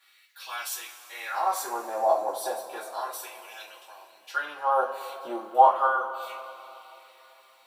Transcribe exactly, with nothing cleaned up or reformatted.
classic, and honestly it would have made a lot more sense because honestly he would have had no problem training her. He would want her